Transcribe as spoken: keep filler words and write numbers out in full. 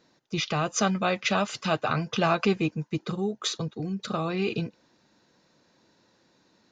Die Staatsanwaltschaft hat Anklage wegen Betrugs und Untreue in